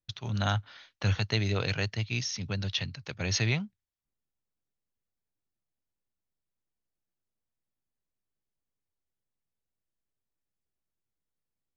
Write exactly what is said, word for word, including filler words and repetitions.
Esto una tarjeta de video R T X cincuenta ochenta. ¿Te parece bien?